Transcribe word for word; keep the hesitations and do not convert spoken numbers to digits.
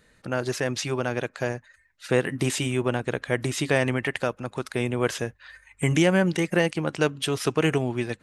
अपना जैसे एमसीयू बना के रखा है, फिर डीसीयू बना के रखा है, डीसी का एनिमेटेड का अपना खुद का यूनिवर्स है। इंडिया में हम देख रहे हैं कि मतलब जो सुपर हीरो मूवीज है